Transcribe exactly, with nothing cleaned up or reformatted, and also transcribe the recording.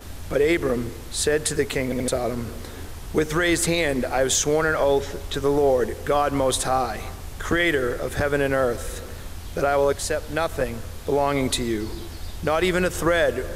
But Abram said to the king of Sodom, with raised hand I have sworn an oath to the Lord, God Most High, creator of heaven and earth, that I will accept nothing belonging to you, not even a thread